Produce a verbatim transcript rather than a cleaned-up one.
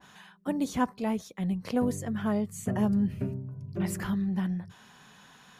und ich habe gleich einen Kloß im Hals. Ähm, es kommen dann